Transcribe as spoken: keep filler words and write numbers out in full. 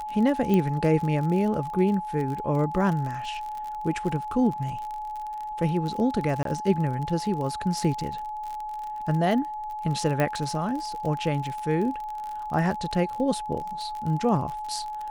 He never even gave me a meal of green food or a bran mash, which would have cooled me, for he was altogether as ignorant as he was conceited. And then, instead of exercise or change of food, I had to take horse balls and draughts,